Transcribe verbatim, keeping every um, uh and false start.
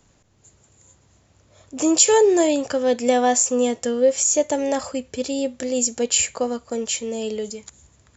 да ничего новенького для вас нету вы все там нахуй перееблись бочкова конченные люди